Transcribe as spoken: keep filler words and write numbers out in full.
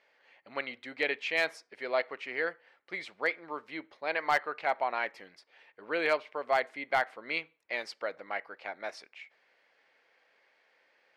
And when you do get a chance, if you like what you hear, please rate and review Planet Microcap on iTunes. It really helps provide feedback for me and spread the microcap message.